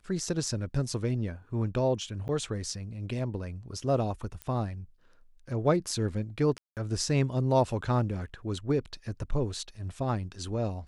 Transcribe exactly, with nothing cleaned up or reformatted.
free citizen of Pennsylvania who indulged in horse racing and gambling was let off with a fine. A white servant guilty of the same unlawful conduct was whipped at the post and fined as well.